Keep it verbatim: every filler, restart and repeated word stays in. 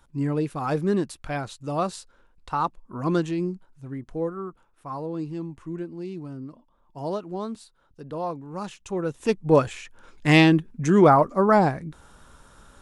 Nearly five minutes passed thus, Top rummaging, the reporter following him prudently, when all at once the dog rushed toward a thick bush and drew out a rag.